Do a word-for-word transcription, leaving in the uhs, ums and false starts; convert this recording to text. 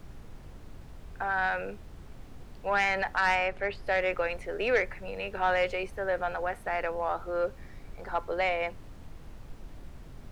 Um, when I first started going to Leeward Community College, I used to live on the west side of Oahu in Kapolei.